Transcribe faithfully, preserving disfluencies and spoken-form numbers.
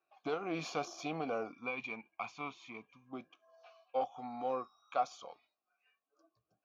There is a similar legend associated with Ogmore Castle.